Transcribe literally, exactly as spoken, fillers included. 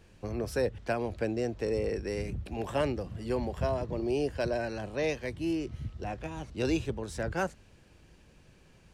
No sé, estábamos pendientes de, de mojando. Yo mojaba con mi hija la, la reja aquí, la casa. Yo dije, por si acaso.